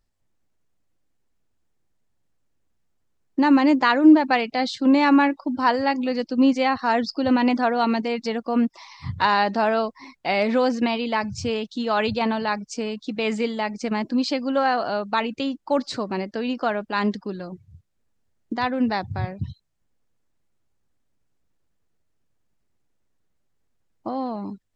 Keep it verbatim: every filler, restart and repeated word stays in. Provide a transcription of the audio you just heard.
না মানে দারুণ ব্যাপার, এটা শুনে আমার খুব ভালো লাগলো যে তুমি যে হার্বস গুলো, মানে ধরো আমাদের যেরকম আহ ধরো রোজমেরি লাগছে কি অরিগ্যানো লাগছে কি বেজিল লাগছে, মানে তুমি সেগুলো আহ, আহ, বাড়িতেই করছো, মানে তৈরি করো প্লান্ট গুলো। দারুণ ব্যাপার। ও